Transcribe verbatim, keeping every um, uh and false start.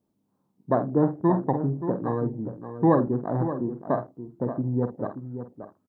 But there's no stopping technology, so I guess I have to start setting earplugs.